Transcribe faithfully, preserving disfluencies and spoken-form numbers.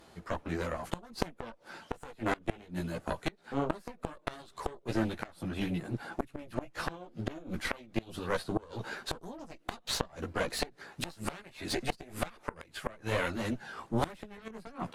properly thereafter. Once they've got the thirty-nine billion in their pocket, mm. if they've got us caught within the customs union, which means we can't do trade deals with the rest of the world, so all of the upside of Brexit just vanishes. It just evaporates right there and then. Why should they let us out?